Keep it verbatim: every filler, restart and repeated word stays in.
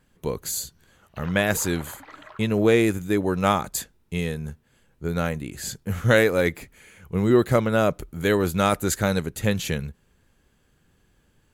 books are massive in a way that they were not in the nineties, right? Like when we were coming up, there was not this kind of attention